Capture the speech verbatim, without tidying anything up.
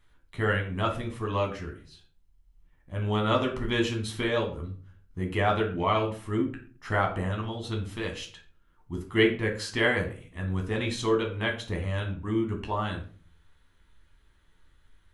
caring nothing for luxuries. And when other provisions failed them, they gathered wild fruit, trapped animals, and fished, with great dexterity and with any sort of next-to-hand rude appliance.